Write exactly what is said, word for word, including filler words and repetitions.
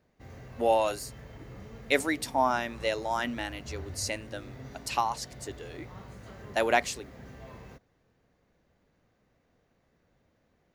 was every time their line manager would send them a task to do, they would actually